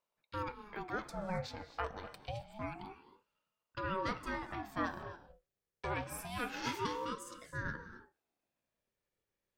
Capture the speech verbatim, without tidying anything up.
And I got to worship at like eight thirty. And I looked down at my phone, and I see a meeting needs to come.